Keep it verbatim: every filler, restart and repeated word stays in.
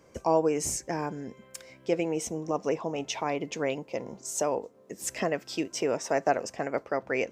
always um, giving me some lovely homemade chai to drink, and so it's kind of cute too. So I thought it was kind of appropriate